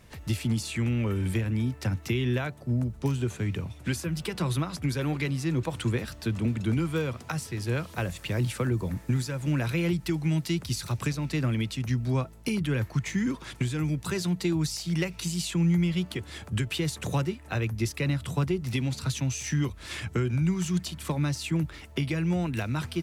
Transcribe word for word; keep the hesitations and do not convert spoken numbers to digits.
Définition euh, vernis, teinté, lac ou pose de feuilles d'or. Le samedi quatorze mars, nous allons organiser nos portes ouvertes, donc de neuf heures à seize heures à la F P I Liffol-le-Grand. Nous avons la réalité augmentée qui sera présentée dans les métiers du bois et de la couture. Nous allons vous présenter aussi l'acquisition numérique de pièces trois D avec des scanners trois D, des démonstrations sur euh, nos outils de formation, également de la marque